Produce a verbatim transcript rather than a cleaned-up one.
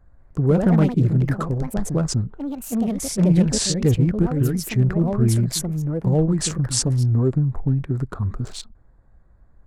The weather might even be cold and pleasant, and you get a steady but very gentle breeze, always from some northern point of the compass.